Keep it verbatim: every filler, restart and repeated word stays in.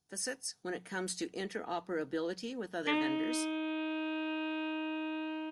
deficits when it comes to interoperability with other vendors.